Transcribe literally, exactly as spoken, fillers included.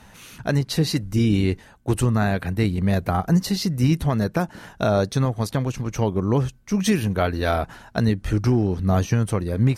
아니 칠십디 구조나야 간데 이메다 아니 칠십디 톤에다 어 저는 공사장 보시고 저걸로 쭉지른 갈이야 아니 뷰루 나션 소리야 믹스